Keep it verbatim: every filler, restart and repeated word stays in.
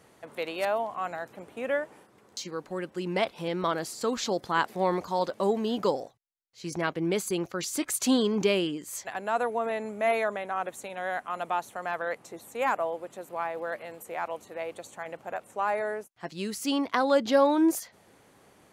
a video on our computer. She reportedly met him on a social platform called Omegle. She's now been missing for sixteen days. Another woman may or may not have seen her on a bus from Everett to Seattle, which is why we're in Seattle today, just trying to put up flyers. Have you seen Ella Jones?